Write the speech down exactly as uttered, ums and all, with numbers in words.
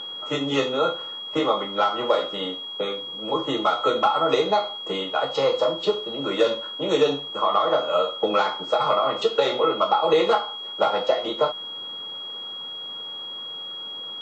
Thiên nhiên nữa, khi mà mình làm như vậy thì mỗi khi mà cơn bão nó đến đó thì đã che chắn trước cho những người dân. Những người dân họ nói rằng ở cùng làng cùng xã họ nói là trước đây mỗi lần mà bão đến đó là phải chạy đi các